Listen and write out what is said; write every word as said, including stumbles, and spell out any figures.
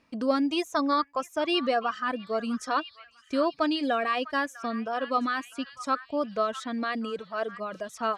प्रतिद्वन्द्वीसँग कसरी व्यवहार गरिन्छ त्यो पनि लडाइँका सन्दर्भमा शिक्षकको दर्शनमा निर्भर गर्दछ।